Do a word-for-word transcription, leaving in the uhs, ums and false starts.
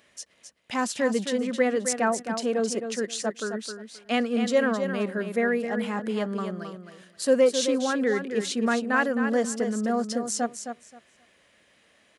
passed her the gingerbread and scalloped potatoes at church suppers, and in general made her very unhappy and lonely, so that she wondered if she might not enlist in the militant suffrage.